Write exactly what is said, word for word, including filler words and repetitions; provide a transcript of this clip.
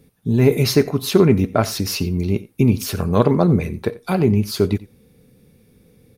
Le esecuzioni di passi simili iniziano normalmente all'inizio di